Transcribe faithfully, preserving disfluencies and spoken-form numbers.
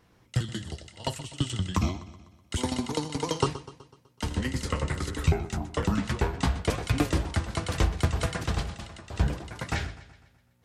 Illegal offices in New York.